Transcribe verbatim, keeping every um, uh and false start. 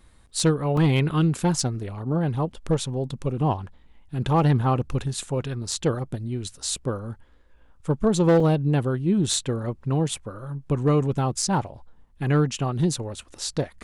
Sir Owain unfastened the armor and helped Percival to put it on, and taught him how to put his foot in the stirrup and use the spur. For Percival had never used stirrup nor spur, but rode without saddle, and urged on his horse with a stick.